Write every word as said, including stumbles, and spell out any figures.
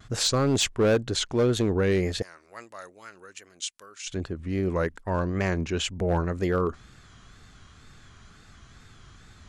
The sun spread disclosing rays, and one by one regiments burst into view like our men just born of the earth.